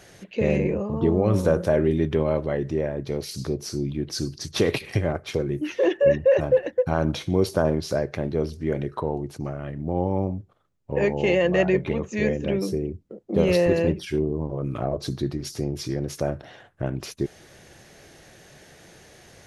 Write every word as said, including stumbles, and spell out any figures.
Okay. And the ones that Oh. I really don't have idea, I just go to YouTube to check actually. And, and most times I can just be on a call with my mom or Okay, and then my they put you girlfriend and through. say, just put Yeah. me through on how to do these things, you understand? And they